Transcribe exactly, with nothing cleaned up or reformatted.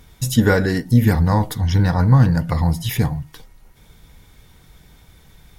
Estivale et hivernante ont généralement une apparence différente.